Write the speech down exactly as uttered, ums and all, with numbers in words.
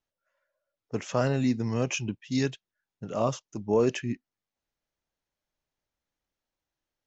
But finally the merchant appeared and asked the boy to